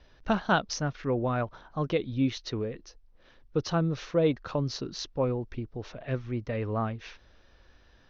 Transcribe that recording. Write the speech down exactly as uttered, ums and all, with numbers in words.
Perhaps after a while I'll get used to it, but I'm afraid concerts spoil people for everyday life.